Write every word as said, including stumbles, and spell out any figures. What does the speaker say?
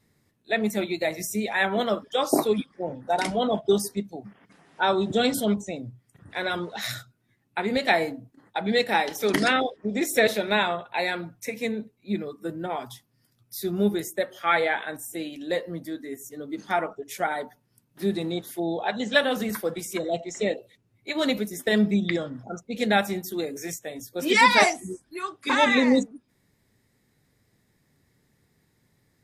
let me tell you guys, you see, I am one of, just so you know, that I'm one of those people. I will join something, and I'm, I will make I, I will make I. So now, in this session now, I am taking, you know, the nudge to move a step higher and say, let me do this, you know, be part of the tribe, do the needful. At least let us do it for this year, like you said. Even if it is ten billion, I'm speaking that into existence. Because yes, people, you can. People limit,